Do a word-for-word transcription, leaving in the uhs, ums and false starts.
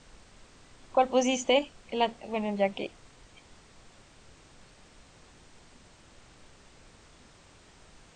¿Cuál pusiste? La- bueno, ya que.